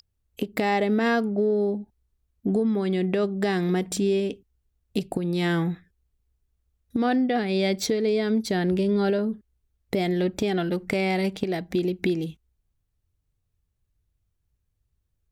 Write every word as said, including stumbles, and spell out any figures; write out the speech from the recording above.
I kare ma gumwonyo dog gang matye i kunyango. Mon dong i acholi yam con gingolo pen lutino lukere ki lapilipili.